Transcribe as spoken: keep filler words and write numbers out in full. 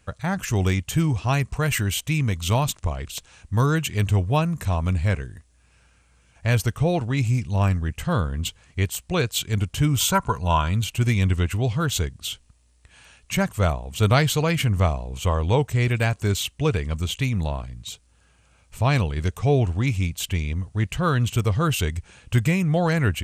Actually, two high-pressure steam exhaust pipes merge into one common header. As the cold reheat line returns, it splits into two separate lines to the individual Hercigs. Check valves and isolation valves are located at this splitting of the steam lines. Finally, the cold reheat steam returns to the Hersig to gain more energy